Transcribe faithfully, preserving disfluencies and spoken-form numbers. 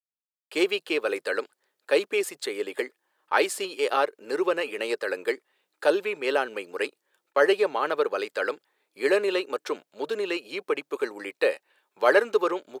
KVK வலைதளம், கைபேசிச் செயலிகள், ICAR நிறுவன இணையதளங்கள், கல்வி மேலாண்மை முறை, பழைய மாணவர் வலைதளம், இளநிலை மற்றும் முதுநிலை இ படிப்புகள் உள்ளிட்ட வளர்ந்து வரும்